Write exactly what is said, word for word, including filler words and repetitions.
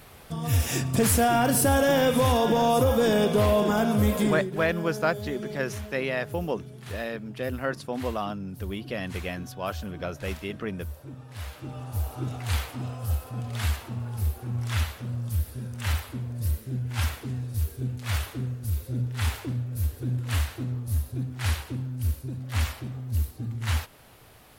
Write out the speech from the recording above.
When, when was that due? Because they uh, fumbled. Um, Jalen Hurts fumbled on the weekend against Washington because they did bring the.